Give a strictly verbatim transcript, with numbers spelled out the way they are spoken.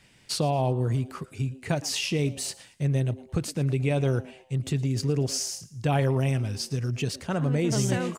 saw where he he cuts shapes and then puts them together into these little dioramas that are just kind of amazing. So